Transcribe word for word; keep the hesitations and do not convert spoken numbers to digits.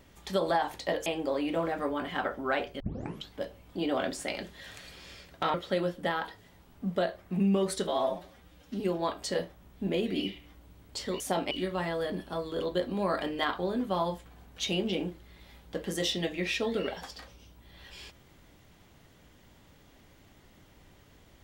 to the left at an angle. You don't ever want to have it right in, but you know what I'm saying. Um, play with that, but most of all, you'll want to maybe tilt some your violin a little bit more, and that will involve changing the position of your shoulder rest.